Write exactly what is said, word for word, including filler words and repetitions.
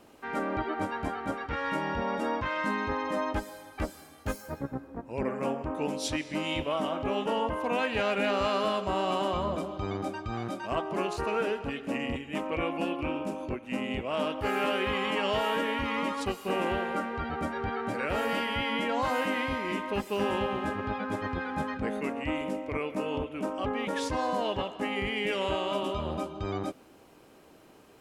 Or non concebivano lo fraiare ama, a prostredie kýny provodu chodíva kraj, aj co to, kraj, aj toto. Nechodím pro vodu, abych sa napíla.